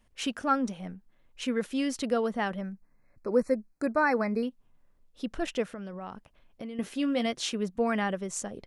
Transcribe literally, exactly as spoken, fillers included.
She clung to him. She refused to go without him. But with a "Goodbye, Wendy," he pushed her from the rock, and in a few minutes she was borne out of his sight.